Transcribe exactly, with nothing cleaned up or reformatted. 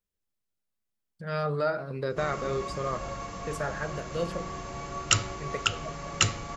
آه لا، ده تعب قوي بصراحة. تسعة لحد حداشر، انت كده.